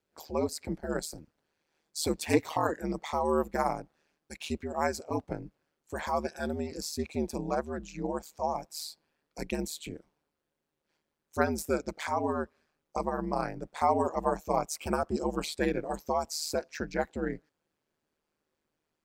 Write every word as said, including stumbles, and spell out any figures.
close comparison. So take heart in the power of God, but keep your eyes open for how the enemy is seeking to leverage your thoughts against you. Friends, the, the power of our mind, the power of our thoughts cannot be overstated. Our thoughts set trajectory